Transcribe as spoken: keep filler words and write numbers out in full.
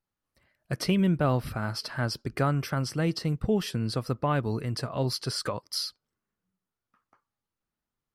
A team in Belfast has begun translating portions of the Bible into Ulster Scots.